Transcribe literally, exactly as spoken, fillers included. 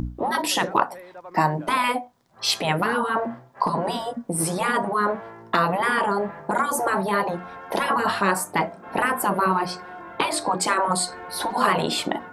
Na przykład canté, śpiewałam, comí, zjadłam, hablaron, rozmawiali, trabajaste, pracowałeś, escuchamos, słuchaliśmy.